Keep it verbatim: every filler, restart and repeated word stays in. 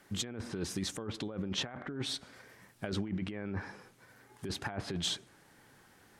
Genesis, these first eleven chapters, as we begin this passage